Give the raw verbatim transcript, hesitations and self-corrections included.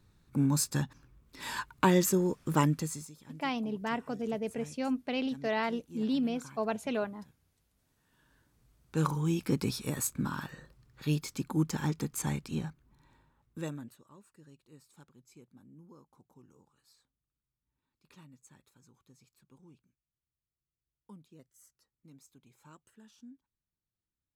musste. Also wandte sie sich an Acá en el barco de la depresión prelitoral Limes o Barcelona. Beruhige dich erst mal, riet die gute alte Zeit ihr. Wenn man zu aufgeregt ist, fabriziert man nur Kokolores. Die kleine Zeit versuchte sich zu beruhigen. Und jetzt nimmst du die Farbflaschen